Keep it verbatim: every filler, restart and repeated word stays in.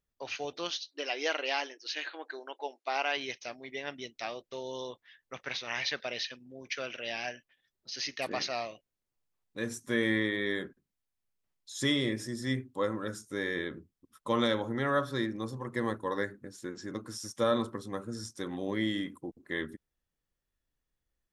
o fotos de la vida real. Entonces es como que uno compara y está muy bien ambientado todo. Los personajes se parecen mucho al real. No sé si te ha Sí. pasado. Este, sí, sí, sí, pues, este, con la de Bohemian Rhapsody, no sé por qué me acordé, este, siento que sí estaban los personajes, este, muy, como que